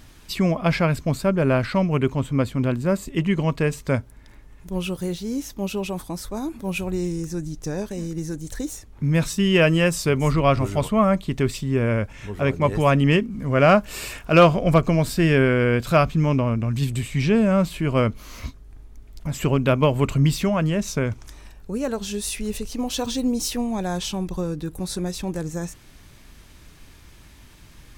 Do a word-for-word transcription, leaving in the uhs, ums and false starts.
Achat responsable à la Chambre de consommation d'Alsace et du Grand Est. Bonjour Régis, bonjour Jean-François, bonjour les auditeurs et les auditrices. Merci Agnès, bonjour à Jean-François hein, qui était aussi euh, avec Agnès. Moi pour animer. Voilà. Alors on va commencer euh, très rapidement dans, dans le vif du sujet, hein, sur, euh, sur d'abord votre mission Agnès. Oui, alors je suis effectivement chargée de mission à la Chambre de consommation d'Alsace